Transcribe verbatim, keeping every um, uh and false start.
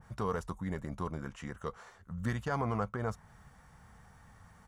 Resto qui nei dintorni del circo. Vi richiamo non appena...